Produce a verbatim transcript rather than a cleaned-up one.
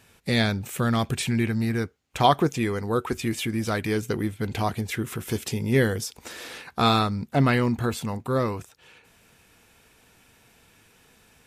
and for an opportunity to me to talk with you and work with you through these ideas that we've been talking through for fifteen years, um, and my own personal growth.